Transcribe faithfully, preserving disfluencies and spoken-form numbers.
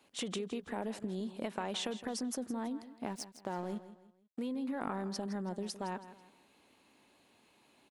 Should you be proud of me if I showed presence of mind? Asked Dolly, leaning her arms on her mother's lap.